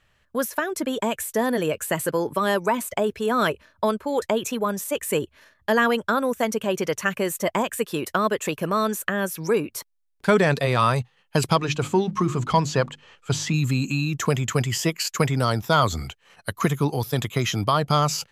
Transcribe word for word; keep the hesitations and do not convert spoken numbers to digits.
was found to be externally accessible via REST A P I on port eighty-one sixty, allowing unauthenticated attackers to execute arbitrary commands as root. Codant A I has published a full proof of concept for C V E twenty twenty-six dash twenty-nine thousand, a critical authentication bypass